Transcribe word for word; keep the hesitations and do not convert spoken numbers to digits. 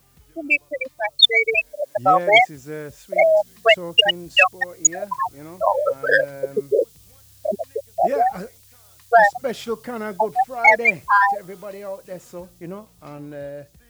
It can be pretty frustrating at the yeah, moment. This is a sweet talking sport here, you know. And, um, yeah, a, a special kind of Good Friday to everybody out there, so, you know. And uh,